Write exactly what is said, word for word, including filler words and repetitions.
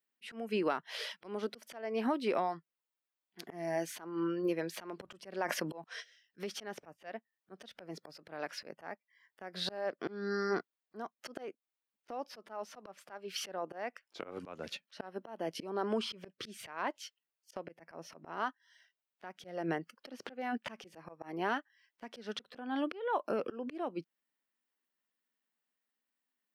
się mówiła, bo może tu wcale nie chodzi o e, sam, nie wiem, samopoczucie relaksu, bo wyjście na spacer, no też w pewien sposób relaksuje, tak? Także mm, no tutaj to, co ta osoba wstawi w środek, trzeba wybadać. Trzeba wybadać i ona musi wypisać sobie, taka osoba, takie elementy, które sprawiają takie zachowania, takie rzeczy, które ona lubi, lo, lubi robić.